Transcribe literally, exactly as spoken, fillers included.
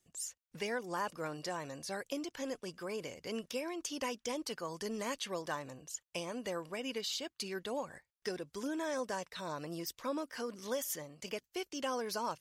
Their lab-grown diamonds are independently graded and guaranteed identical to natural diamonds, and they're ready to ship to your door. Go to Blue Nile dot com and use promo code LISTEN to get fifty dollars off